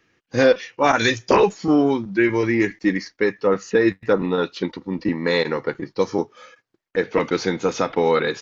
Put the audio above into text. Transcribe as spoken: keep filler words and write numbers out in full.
Eh, guarda, il tofu, devo dirti, rispetto al seitan, cento punti in meno, perché il tofu è proprio senza sapore.